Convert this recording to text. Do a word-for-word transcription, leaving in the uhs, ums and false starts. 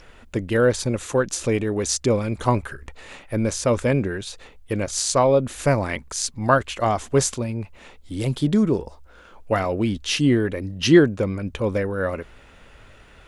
The garrison of Fort Slater was still unconquered, and the South Enders, in a solid phalanx, marched off whistling Yankee Doodle, while we cheered and jeered them until they were out of